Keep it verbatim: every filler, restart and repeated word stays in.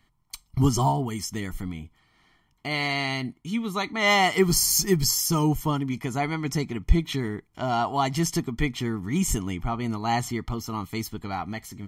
was always there for me. And he was like, man, it was it was so funny because I remember taking a picture. Uh, well, I just took a picture recently, probably in the last year, posted on Facebook about Mexican